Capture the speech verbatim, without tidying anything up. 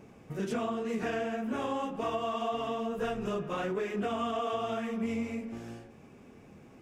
The jolly heaven above and the byway nigh me,